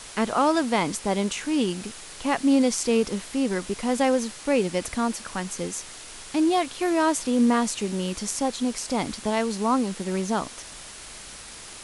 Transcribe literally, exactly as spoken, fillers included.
At all events, that intrigue kept me in a state of fever because I was afraid of its consequences, and yet curiosity mastered me to such an extent that I was longing for the result.